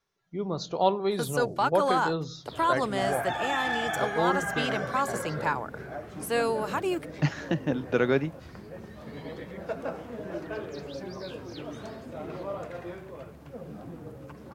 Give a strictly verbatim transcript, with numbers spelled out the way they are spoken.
You must always so know buckle what up. It is. The problem is that A I needs a lot of speed and processing power. So how do you... الدرجة دي؟